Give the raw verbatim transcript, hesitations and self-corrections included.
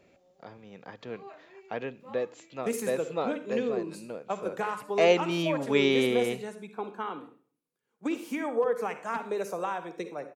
I mean, I don't, I don't. That's not. This is the That's not. good That's not in the news notes. of the So, gospel. And unfortunately, this message anyway. has become common. We hear words like God made us alive and think like,